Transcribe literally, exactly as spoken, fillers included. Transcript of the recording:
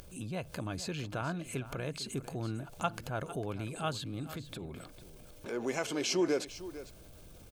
jekk ma jsirx dan il-prezz ikun aktar għoli għażmien fit-tul. We have to make sure that